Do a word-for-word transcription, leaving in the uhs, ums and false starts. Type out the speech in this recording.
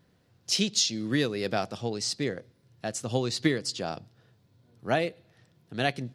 teach you really about the Holy Spirit. That's the Holy Spirit's job, right? I mean, I can